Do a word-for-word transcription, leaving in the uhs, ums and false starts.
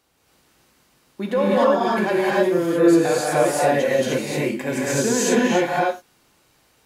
We don't we want to be cutting foods outside edge of heat, because as soon as you cut